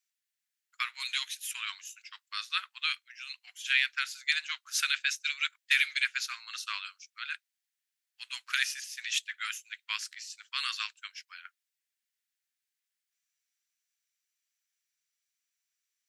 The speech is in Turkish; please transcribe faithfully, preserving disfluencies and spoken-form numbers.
Karbondioksit soluyormuşsun çok fazla. O da vücudun oksijen yetersiz gelince o kısa nefesleri bırakıp derin bir nefes almanı sağlıyormuş böyle. O da o kriz hissini işte göğsündeki baskı hissini falan azaltıyormuş bayağı.